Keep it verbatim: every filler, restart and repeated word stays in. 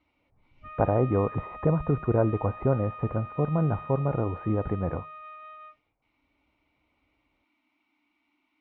Para ello, el sistema estructural de ecuaciones se transforma en la forma reducida primero.